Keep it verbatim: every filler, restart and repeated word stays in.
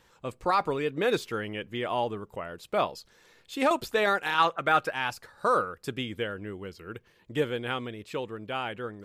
of properly administering it via all the required spells. She hopes they aren't out about to ask her to be their new wizard, given how many children die during the